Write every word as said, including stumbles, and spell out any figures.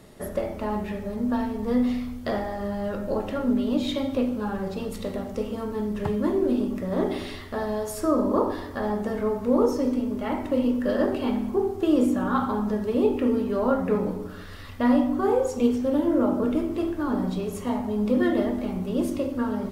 that are driven by the uh, automation technology instead of the human driven vehicle. Uh, so uh, the robots within that vehicle can cook pizza on the way to your door. Likewise, different robotic technologies have been developed, and these technologies